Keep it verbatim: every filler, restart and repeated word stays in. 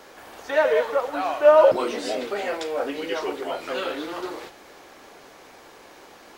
Sério, não. Hoje, sim. I think we just looked him up.